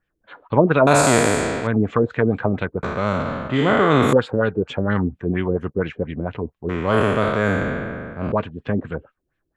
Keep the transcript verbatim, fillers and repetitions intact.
I wanted to ask you, when you first came in contact with it, do you remember when you first heard the term the new wave of British heavy metal? Were you right about then? And what did you think of it?